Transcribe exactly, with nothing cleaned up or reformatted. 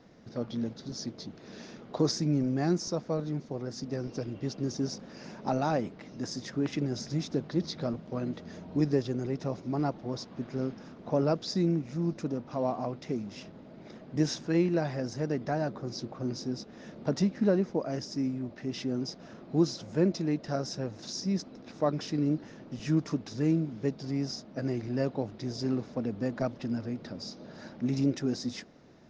without electricity, causing immense suffering for residents and businesses alike. The situation has reached a critical point, with the generator of Manapo Hospital collapsing due to the power outage. This failure has had a dire consequences, particularly for I C U patients whose ventilators have ceased functioning due to drained batteries and a lack of diesel for the backup generators, leading to a situation